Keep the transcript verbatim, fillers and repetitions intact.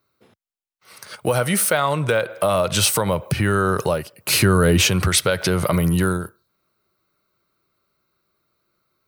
Well, have you found that uh, just from a pure like curation perspective, I mean, you're